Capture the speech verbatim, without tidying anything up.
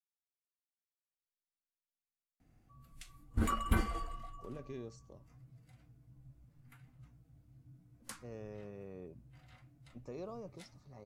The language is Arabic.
بقول لك ايه يا اسطى؟ إيه... انت ايه رايك يا اسطى في العيال